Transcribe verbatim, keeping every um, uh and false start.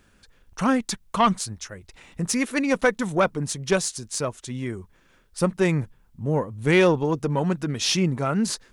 Try to concentrate and see if any effective weapon suggests itself to you. Something more available at the moment than machine guns,